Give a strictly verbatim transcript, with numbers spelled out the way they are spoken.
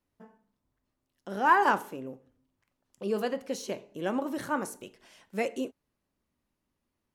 רע לה אפילו. היא עובדת קשה, היא לא מרוויחה מספיק. והיא